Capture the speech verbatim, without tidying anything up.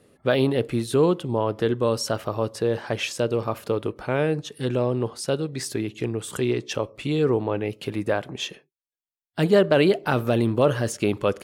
و این اپیزود معادل با صفحات هشتصد و هفتاد و پنج الی نهصد و بیست و یک نسخه چاپی رمان کلیدر میشه. اگر برای اولین بار هست که این پادکست